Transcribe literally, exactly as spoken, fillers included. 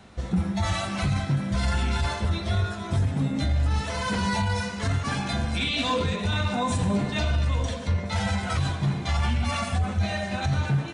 Y lo dejamos con llanto.